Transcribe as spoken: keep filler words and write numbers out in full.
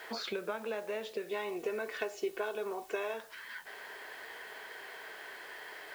Le Bangladesh devient une démocratie parlementaire.